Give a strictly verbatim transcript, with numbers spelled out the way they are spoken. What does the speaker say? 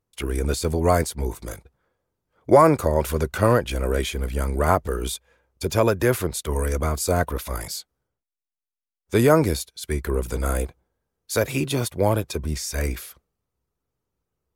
history in the civil rights movement. One called for the current generation of young rappers to tell a different story about sacrifice. The youngest speaker of the night said he just wanted to be safe.